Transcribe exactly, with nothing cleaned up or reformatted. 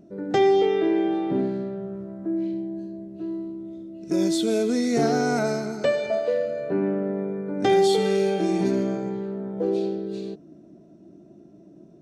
That's where we are. That's where we are.